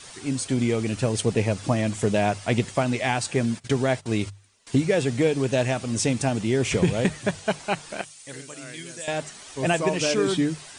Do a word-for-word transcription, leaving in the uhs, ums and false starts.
in studio, going to tell us what they have planned for that. I get to finally ask him directly. You guys are good with that happening at the same time at the air show, right? Everybody knew that. We'll and I've been assured